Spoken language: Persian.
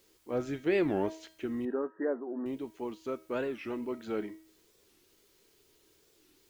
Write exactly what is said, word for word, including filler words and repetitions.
وظیفه ماست که میراثی از امید و فرصت برایشان بگذاریم.